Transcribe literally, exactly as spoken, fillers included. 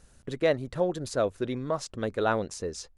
But again, he told himself that he must make allowances.